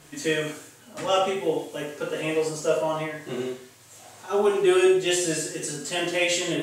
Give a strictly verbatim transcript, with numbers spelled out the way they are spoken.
Too. A lot of people like put the handles and stuff on here. Mm-hmm. I wouldn't do it just as it's a temptation.